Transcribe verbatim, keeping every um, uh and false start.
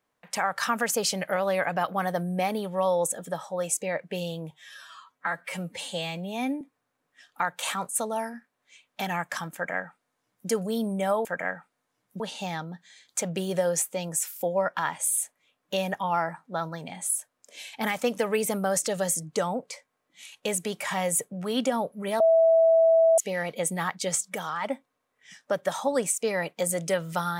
To our conversation earlier about one of the many roles of the Holy Spirit being our companion, our counselor, and our comforter. Do we know him to be those things for us in our loneliness? And I think the reason most of us don't is because we don't realize the Spirit is not just God, but the Holy Spirit is a divine